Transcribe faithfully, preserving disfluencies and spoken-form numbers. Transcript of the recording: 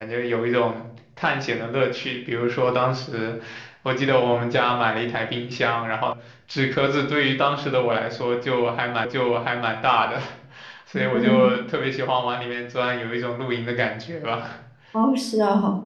感觉有一种探险的乐趣。比如说当时我记得我们家买了一台冰箱，然后纸壳子对于当时的我来说就还蛮就还蛮大的，所以我就特别喜欢往里面钻，有一种露营的感觉吧。哦，是啊，